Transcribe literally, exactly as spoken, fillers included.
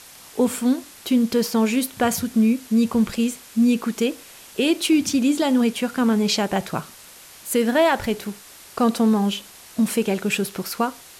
Au fond, tu ne te sens juste pas soutenue, ni comprise, ni écoutée, et tu utilises la nourriture comme un échappatoire. C'est vrai après tout, quand on mange, on fait quelque chose pour soi,